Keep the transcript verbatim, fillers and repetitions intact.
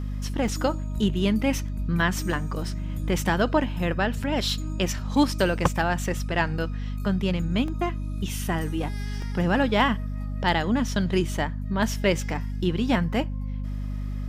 fresco y dientes más blancos. Testado por Herbal Fresh, es justo lo que estabas esperando. Contiene menta y salvia. Pruébalo ya. Para una sonrisa más fresca y brillante,